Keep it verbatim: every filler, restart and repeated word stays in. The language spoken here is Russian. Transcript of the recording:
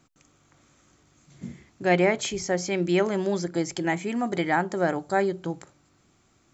горячий совсем белый музыка из кинофильма бриллиантовая рука ютуб